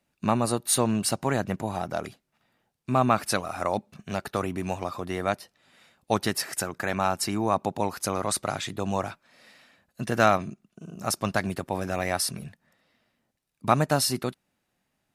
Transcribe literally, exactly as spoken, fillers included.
Mama s otcom sa poriadne pohádali. Mama chcela hrob, na ktorý by mohla chodievať. Otec chcel kremáciu a popol chcel rozprášiť do mora. Teda, aspoň tak mi to povedala Jasmín. Pamätá si to,